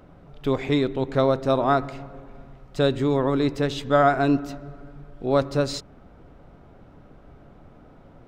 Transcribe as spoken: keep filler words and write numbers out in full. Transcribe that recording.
تحيطك وترعاك، تجوع لتشبع أنت وتس